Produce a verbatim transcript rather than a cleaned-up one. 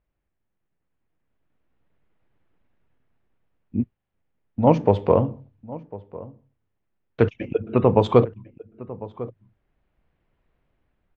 Non, je pense pas. Non, je pense pas. Toi, tu- toi, t'en penses quoi? Toi, t'en penses quoi?